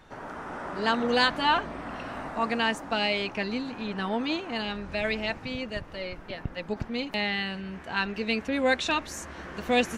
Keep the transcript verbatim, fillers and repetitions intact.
La Mulata, organized by Khalil y Naomi, and I'm very happy that they, yeah, they booked me. And I'm giving three workshops. The first